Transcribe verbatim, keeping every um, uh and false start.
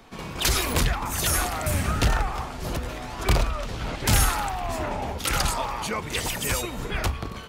Job yet, still.